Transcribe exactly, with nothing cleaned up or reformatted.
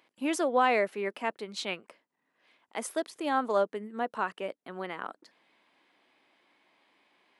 Here's a wire for your Captain Schenk. I slipped the envelope in my pocket and went out.